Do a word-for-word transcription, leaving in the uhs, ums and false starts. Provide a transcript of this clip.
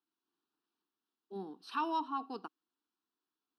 어 샤워하고 나